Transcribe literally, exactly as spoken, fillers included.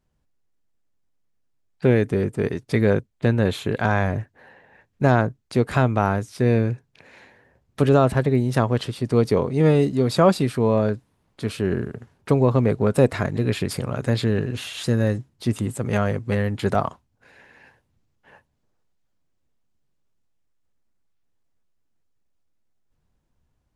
对对对，这个真的是，哎，那就看吧，这不知道它这个影响会持续多久，因为有消息说，就是中国和美国在谈这个事情了，但是现在具体怎么样也没人知道。